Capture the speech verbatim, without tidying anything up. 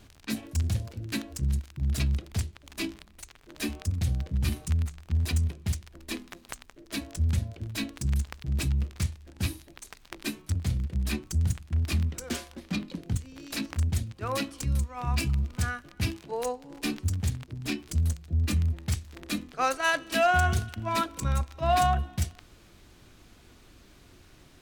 Don't you rock my boat, 'cause I don't want my boat